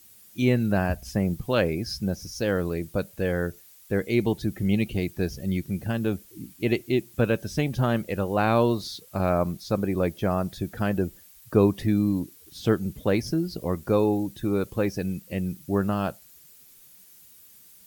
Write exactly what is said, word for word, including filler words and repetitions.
in that same place necessarily, but they're they're able to communicate this, and you can kind of it it. But at the same time, it allows um, somebody like John to kind of go to certain places or go to a place, and and we're not